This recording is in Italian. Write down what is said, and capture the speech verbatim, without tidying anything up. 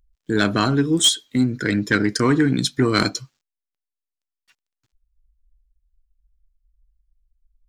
La Walrus entra in territorio inesplorato.